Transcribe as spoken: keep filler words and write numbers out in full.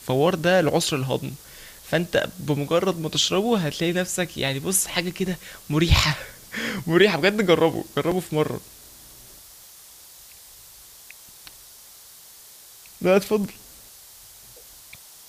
فوار ده لعسر الهضم، فانت بمجرد ما تشربه هتلاقي نفسك يعني بص حاجه كده مريحه مريحه بجد. جربه جربه في مره. لا اتفضل.